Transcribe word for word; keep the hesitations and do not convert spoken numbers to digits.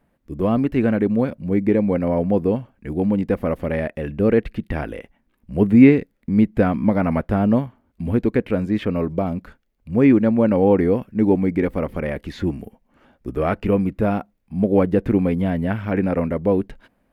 Thutha wa mita igana rĩmwe mũingĩre mwena wa ũmotho nĩguo mũnyite barabara ya Eldoret Kitale. Mũthiĩ mita magana matano mũhĩtũke Transitional Bank, mwĩyune mwena wa ũrĩo nĩguo mũingĩre barabara ya Kisumu. Thutha wa kilomita mũgwanja turuma inyanya harĩ na roundabout